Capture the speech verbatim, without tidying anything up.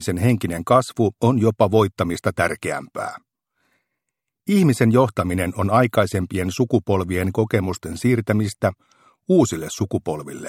Sen henkinen kasvu on jopa voittamista tärkeämpää. Ihmisen johtaminen on aikaisempien sukupolvien kokemusten siirtämistä uusille sukupolville.